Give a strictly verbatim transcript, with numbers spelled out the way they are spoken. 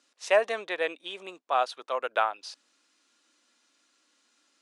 Seldom did an evening pass without a dance.